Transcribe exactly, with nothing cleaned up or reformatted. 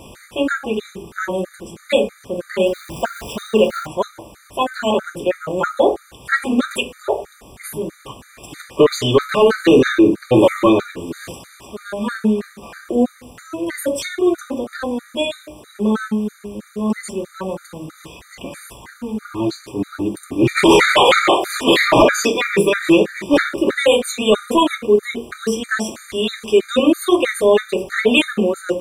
생각이 되게 정리를 가서 쌍화를 이제 만나고 한번 찍고 있습니다. 그럼 이거 하는 데는 얼마나 걸리나요? 한 오 분에서 칠 분 정도 하는데 오만 원에서 육만 원 정도 들었어요. 아, 돈 많이 드네. 네, 지금 영상을 보시다시피 이렇게 금 속에서 이렇게 달리는 모습